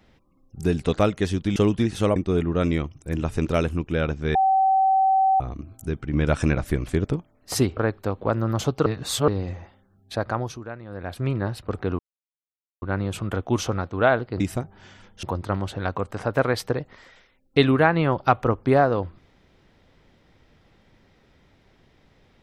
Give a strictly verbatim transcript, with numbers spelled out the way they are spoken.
del total que se utiliza, solo utiliza solamente del uranio en las centrales nucleares de, de primera generación, ¿cierto? Sí, correcto. Cuando nosotros eh, sacamos uranio de las minas, porque el uranio es un recurso natural que encontramos en la corteza terrestre, el uranio apropiado